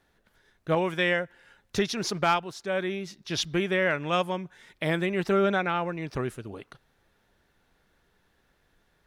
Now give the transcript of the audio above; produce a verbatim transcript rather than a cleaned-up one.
Go over there, teach them some Bible studies, just be there and love them, and then you're through in an hour and you're through for the week.